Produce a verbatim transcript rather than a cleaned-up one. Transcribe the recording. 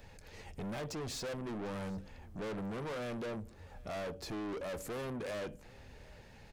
In nineteen seventy-one, wrote a memorandum uh, to a friend at